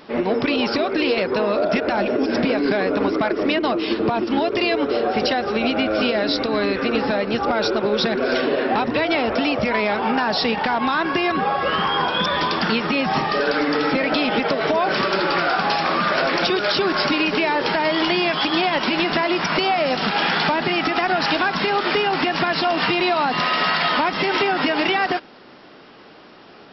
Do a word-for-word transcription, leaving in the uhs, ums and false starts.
Ну, принесет ли эта деталь успеха этому спортсмену? Посмотрим. Сейчас вы видите, что Дениса Неспашного уже обгоняют лидеры нашей команды. И здесь Сергей Петухов чуть-чуть впереди остальных. Нет, Денис Алексеев по третьей дорожке. Максим Дылдин пошел вперед. Максим Дылдин рядом.